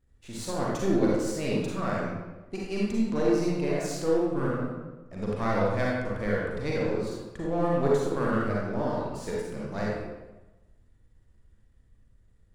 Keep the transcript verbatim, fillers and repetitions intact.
She saw, too, at the same time, the empty blazing gas stove burner, and the pile of half-prepared potatoes to warm which the burner had long since been lighted.